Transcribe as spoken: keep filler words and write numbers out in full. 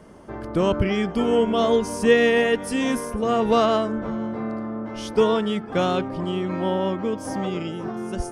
Кто придумал все эти слова, что никак не могут смириться?